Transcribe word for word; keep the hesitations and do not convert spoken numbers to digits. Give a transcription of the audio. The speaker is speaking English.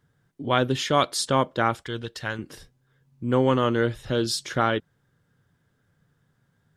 Why the shot stopped after the tenth, no one on Earth has tried.